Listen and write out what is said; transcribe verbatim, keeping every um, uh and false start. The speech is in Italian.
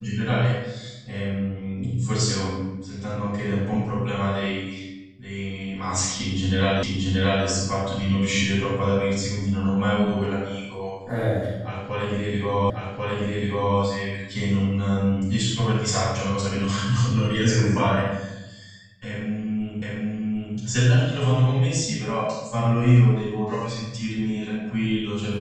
generale, ehm, forse um, sentendo anche da un po' un problema dei, dei maschi in generale, in generale, questo fatto di non riuscire troppo ad aprirsi, quindi non ho mai avuto quell'amico Eh, al quale dire le cose, al quale dire le cose perché non, ehm, io sono proprio a disagio, è una cosa che non, non- non riesco a sì, sì. fare. Ehm, ehm, se gli altri lo fanno con me, sì, però farlo io devo proprio sentirmi tranquillo, cioè